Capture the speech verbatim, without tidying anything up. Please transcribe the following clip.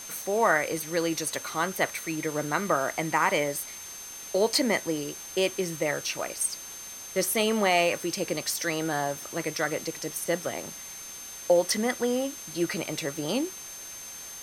four is really just a concept for you to remember, and that is, ultimately, it is their choice. The same way, if we take an extreme of like a drug addictive sibling, ultimately, you can intervene,